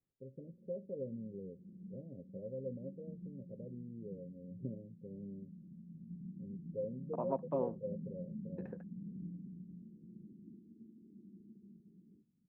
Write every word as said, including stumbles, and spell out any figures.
praticamente só falando inglês. Ah, falava alemão pra, assim, na padaria, né? Então, então falava pão. Pra, pra, pra...